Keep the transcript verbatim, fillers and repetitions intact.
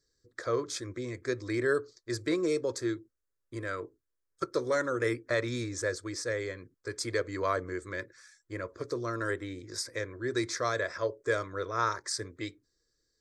coach and being a good leader is being able to, you know, put the learner at ease, as we say in the T W I movement, you know, put the learner at ease and really try to help them relax and be